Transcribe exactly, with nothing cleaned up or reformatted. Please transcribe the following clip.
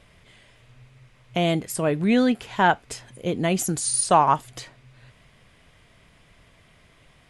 And so I really kept it nice and soft.